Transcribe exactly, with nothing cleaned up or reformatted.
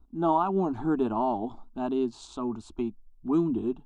No, I warn't hurt at all, that is, so to speak, wounded.